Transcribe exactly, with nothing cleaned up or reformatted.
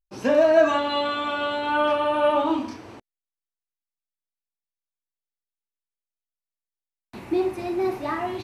Se va.